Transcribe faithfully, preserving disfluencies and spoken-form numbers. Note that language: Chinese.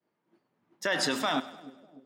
在此范围